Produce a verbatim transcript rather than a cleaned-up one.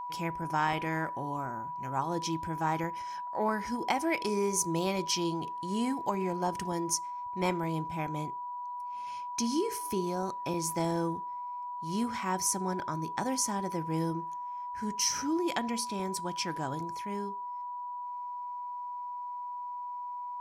care provider or neurology provider, or whoever is managing you or your loved one's memory impairment, do you feel as though you have someone on the other side of the room who truly understands what you're going through?